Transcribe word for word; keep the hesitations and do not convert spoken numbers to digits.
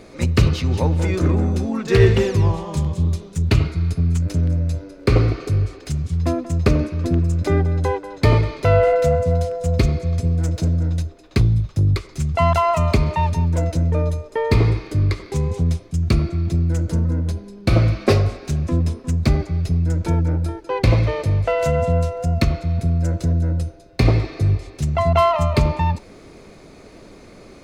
Me teach you how to rule dilemma.